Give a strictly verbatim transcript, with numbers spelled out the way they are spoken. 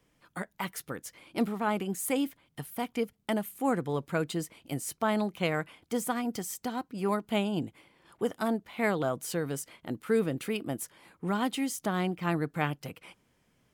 are experts in providing safe, effective, and affordable approaches in spinal care designed to stop your pain. With unparalleled service and proven treatments, Roger Stein Chiropractic